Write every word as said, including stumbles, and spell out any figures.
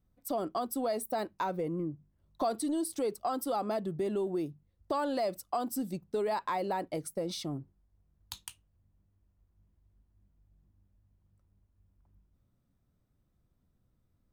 turn onto Western Avenue, continue straight onto Ahmadu Bello Way, turn left onto Victoria Island Ex ten sion.